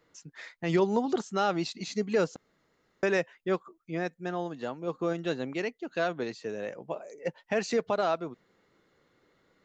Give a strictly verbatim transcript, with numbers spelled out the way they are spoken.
Yani yolunu bulursun abi, iş, işini biliyorsan. Böyle yok yönetmen olmayacağım, yok oyuncu olacağım. Gerek yok abi böyle şeylere. Her şey para abi.